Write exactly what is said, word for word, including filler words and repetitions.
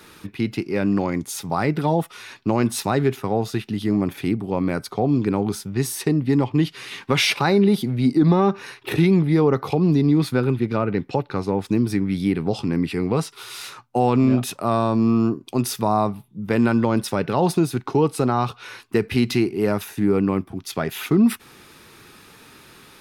P T R neun Punkt zwei drauf. neun Punkt zwei wird voraussichtlich irgendwann Februar, März kommen. Genaueres wissen wir noch nicht. Wahrscheinlich, wie immer, kriegen wir oder kommen die News, während wir gerade den Podcast aufnehmen. Das ist irgendwie jede Woche nämlich irgendwas. Und, ja. ähm, und zwar, wenn dann neun Punkt zwei draußen ist, wird kurz danach der P T R für neun Punkt zwei Punkt fünf